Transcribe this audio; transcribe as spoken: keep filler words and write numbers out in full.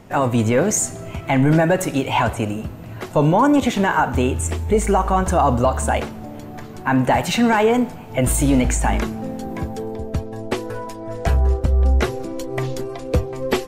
our videos, and remember to eat healthily. For more nutritional updates, please log on to our blog site. I'm Dietitian Ryan, and see you next time.